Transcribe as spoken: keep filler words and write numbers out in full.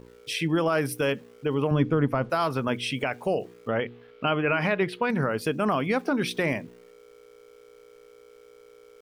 she realized that there was only thirty-five thousand, like she got cold, right? And I, and I had to explain to her, I said, no, no, you have to understand.